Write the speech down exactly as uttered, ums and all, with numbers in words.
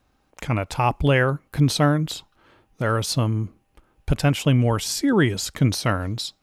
kind of top layer concerns. There are some potentially more serious concerns